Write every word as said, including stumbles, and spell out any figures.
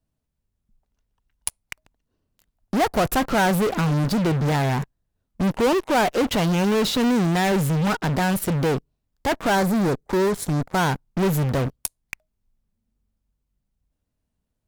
Yɛkɔ takraze ahogye da biara. Nkronkro a etwa yɛn ehye ne nyinaa zi ho adanse dɛ takraze yɛ kuro sonko a wozi dɛw.